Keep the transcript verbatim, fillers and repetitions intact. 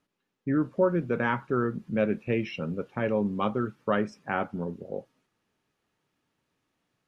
He reported that after meditation the title "Mother Thrice Admirable".